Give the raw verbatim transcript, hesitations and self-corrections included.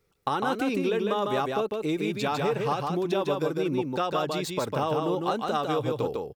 આનાથી ઇંગ્લેન્ડમાં વ્યાપક એવી જાહેર હાથમોજા વગરની મુક્કાબાજી સ્પર્ધાઓનો અંત આવ્યો હતો.